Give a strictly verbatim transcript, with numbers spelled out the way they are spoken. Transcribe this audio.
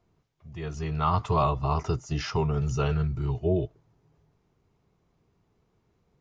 Der Senator erwartet Sie schon in seinem Büro.